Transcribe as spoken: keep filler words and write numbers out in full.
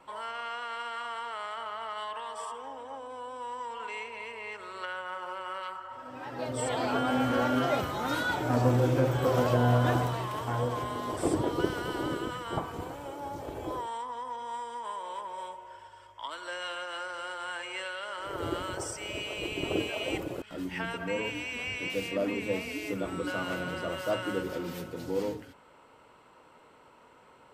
Kita selalu saya sedang bersama dengan salah satu dari alumni Temboro